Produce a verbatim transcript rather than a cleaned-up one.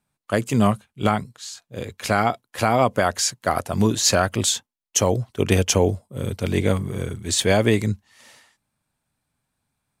rigtig nok langs øh, Klar, Klarabergsgata mod Cerkels torv. Det var det her torv, øh, der ligger øh, ved Sværvæggen.